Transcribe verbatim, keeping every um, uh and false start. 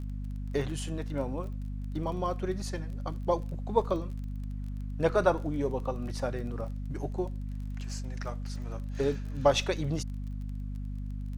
Ehl-i sünnet imamı İmam Maturidi senin. Bak, oku bakalım. Ne kadar uyuyor bakalım Risale-i Nur'a. Bir oku. Kesinlikle haklısın Vedat. Ee, başka İbn